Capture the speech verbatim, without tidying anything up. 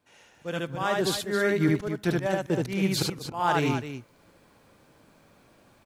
But if by the Spirit you put to death the deeds of the body,